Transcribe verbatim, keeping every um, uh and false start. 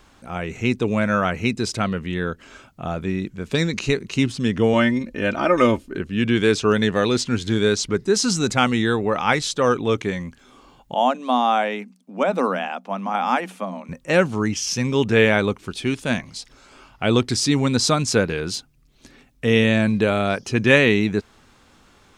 I hate the winter. I hate this time of year. Uh, the, the thing that ke- keeps me going, and I don't know if, if you do this or any of our listeners do this, but this is the time of year where I start looking on my weather app on my iPhone. Every single day I look for two things. I look to see when the sunset is, and uh, today the